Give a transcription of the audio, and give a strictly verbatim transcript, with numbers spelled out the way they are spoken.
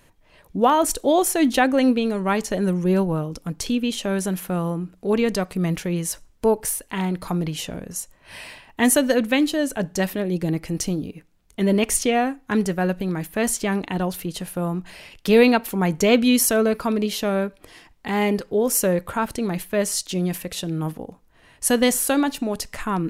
whilst also juggling being a writer in the real world on T V shows and film, audio documentaries, books, and comedy shows. And so the adventures are definitely going to continue. In the next year, I'm developing my first young adult feature film, gearing up for my debut solo comedy show, and also crafting my first junior fiction novel. So there's so much more to come